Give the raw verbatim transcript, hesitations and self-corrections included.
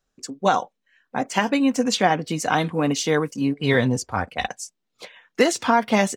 wealth by tapping into the strategies I'm going to share with you here in this podcast. This podcast